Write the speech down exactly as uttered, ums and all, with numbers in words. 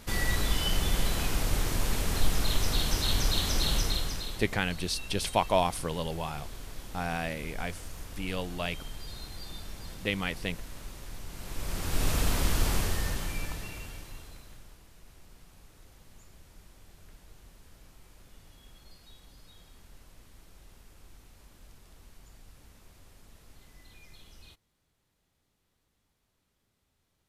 to kind of just, just fuck off for a little while. I, I feel like they might think,